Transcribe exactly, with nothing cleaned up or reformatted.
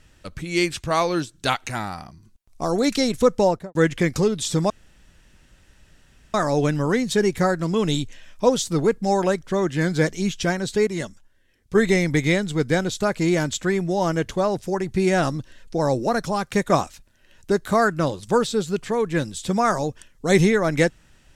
P H prowlers dot com. Our Week eight football coverage concludes tomorrow when Marine City Cardinal Mooney hosts the Whitmore Lake Trojans at East China Stadium. Pre-game begins with Dennis Stuckey on Stream one at twelve forty p.m. for a one o'clock kickoff. The Cardinals versus the Trojans tomorrow right here on Get